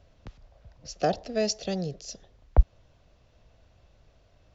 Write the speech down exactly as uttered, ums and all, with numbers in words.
стартовая страница